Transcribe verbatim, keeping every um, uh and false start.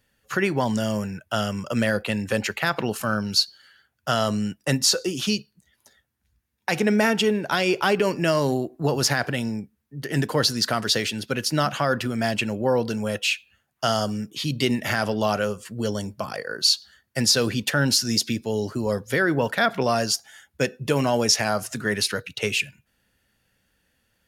pretty well-known um, American venture capital firms. Um, and so he, I can imagine, I, I don't know what was happening in the course of these conversations, but it's not hard to imagine a world in which um, he didn't have a lot of willing buyers. And so he turns to these people who are very well capitalized, but don't always have the greatest reputation.